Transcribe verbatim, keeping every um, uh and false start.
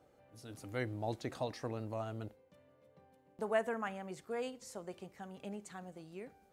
It's, it's a very multicultural environment. The weather in Miami is great, so they can come in any time of the year.